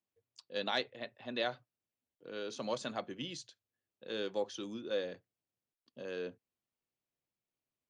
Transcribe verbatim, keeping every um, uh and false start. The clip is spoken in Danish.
Øh, nej, han, han er, øh, som også han har bevist, øh, vokset ud af, øh,